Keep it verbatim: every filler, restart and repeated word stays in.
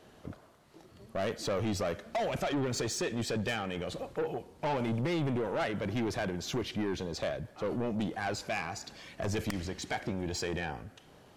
Right? So he's like, oh, I thought you were going to say sit, and you said down. And he goes, oh, oh, oh, and he may even do it right, but he was had to switch gears in his head. So it won't be as fast as if he was expecting you to say down.